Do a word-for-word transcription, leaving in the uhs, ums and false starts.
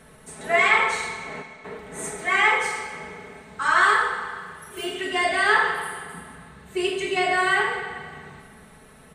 Stretch, stretch. Up, feet together, feet together.